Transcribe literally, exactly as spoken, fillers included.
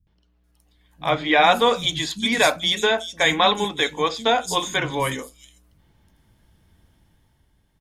Aviado iĝis pli rapida kaj malmultekosta ol fervojo.